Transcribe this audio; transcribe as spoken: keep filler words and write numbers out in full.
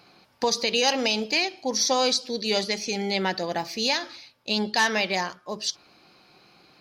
Posteriormente cursó estudios de cinematografía en cámara obscura